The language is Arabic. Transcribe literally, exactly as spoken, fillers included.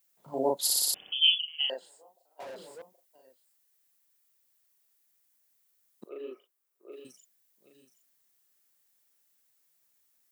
هو بص قولي قولي قولي